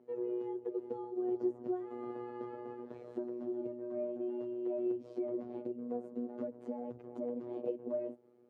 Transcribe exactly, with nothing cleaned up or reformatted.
It must be protected. It wears